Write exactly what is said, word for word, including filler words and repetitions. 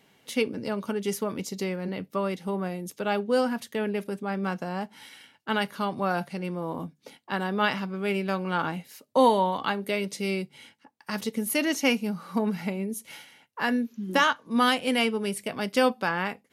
treatment the oncologist want me to do and avoid hormones, but I will have to go and live with my mother and I can't work anymore and I might have a really long life, or I'm going to have to consider taking hormones and mm. that might enable me to get my job back,